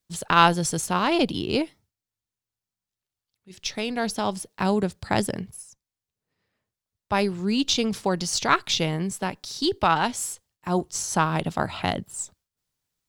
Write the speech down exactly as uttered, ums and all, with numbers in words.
as a society, we've trained ourselves out of presence by reaching for distractions that keep us outside of our heads.